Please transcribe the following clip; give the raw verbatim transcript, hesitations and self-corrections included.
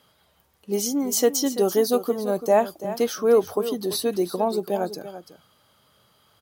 Les initiatives de réseaux communautaires ont échoué au profit de ceux des grands opérateurs.